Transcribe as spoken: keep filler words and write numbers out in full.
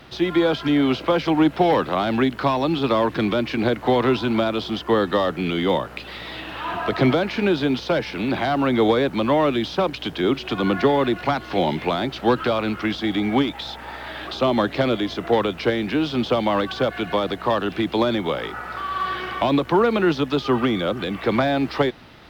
C B S News Special Report. I'm Reed Collins at our convention headquarters in Madison Square Garden, New York. The convention is in session, hammering away at minority substitutes to the majority platform planks worked out in preceding weeks. Some are Kennedy-supported changes, and some are accepted by the Carter people anyway. On the perimeters of this arena, in command trade...